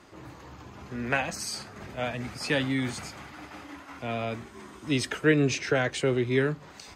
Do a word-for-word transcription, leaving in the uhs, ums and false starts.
mess. Uh, and you can see I used uh, these cringe tracks over here.